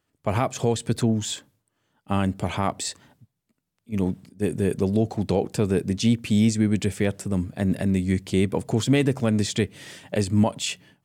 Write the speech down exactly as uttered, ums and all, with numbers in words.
perhaps hospitals and perhaps, you know, the, the, the local doctor, the, the G Ps, we would refer to them in, in the U K. But of course, the medical industry is much